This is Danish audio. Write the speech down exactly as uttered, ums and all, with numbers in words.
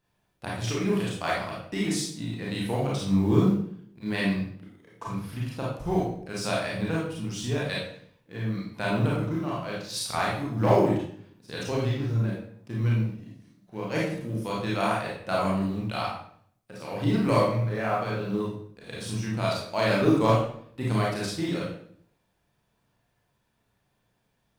der kan slå endnu flere sprækker, og dels i, i forhold til måde, man konflikter på, altså at netop, som du siger, at øhm, der er nogen, der begynder at strække ulovligt. Så jeg tror i virkeligheden, at det man kunne have rigtig brug for, det var, at der var nogen, der, altså over hele blokken, da jeg arbejdede ned øh, som sygeplejerske, og jeg ved godt, det kommer ikke til at ske,